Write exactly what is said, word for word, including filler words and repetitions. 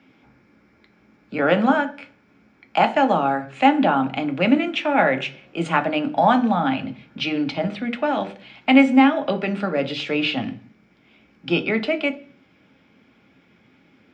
You're in luck. F L R, Femdom, and Women in Charge is happening online June tenth through twelfth and is now open for registration. Get your ticket.